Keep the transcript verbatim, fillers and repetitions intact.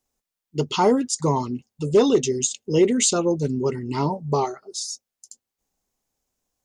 The pirates gone, the villagers later settled in what are now Barras.